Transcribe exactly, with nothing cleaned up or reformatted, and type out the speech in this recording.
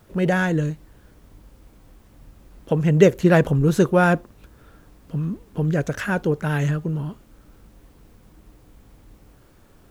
ไม่ได้เลยผมเห็นเด็กทีไรผมรู้สึกว่าผมผมอยากจะฆ่าตัวตายครับคุณหมอ